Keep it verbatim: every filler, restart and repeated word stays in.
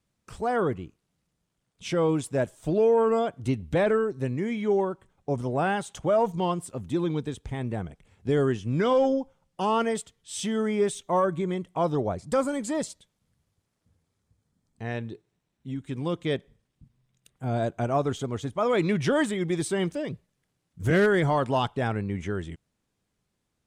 Clarity shows that Florida did better than New York over the last twelve months of dealing with this pandemic. There is no honest, serious argument otherwise. It doesn't exist. And you can look at, uh, at, at other similar states. By the way, New Jersey would be the same thing. Very hard lockdown in New Jersey.